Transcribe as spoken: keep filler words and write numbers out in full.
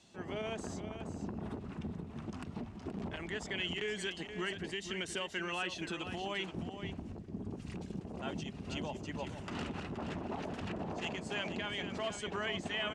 Reverse. And I'm just going to use it to reposition myself in relation to the buoy. No, jib, jib off, jib off. So you can see I'm coming across the breeze now.